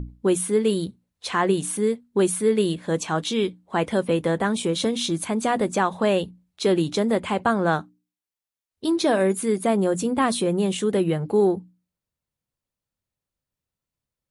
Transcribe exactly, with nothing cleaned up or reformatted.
卫斯理、查理斯·卫斯理和乔治·怀特菲德当学生时参加的教会，这里真的太棒了。因着儿子在牛津大学念书的缘故，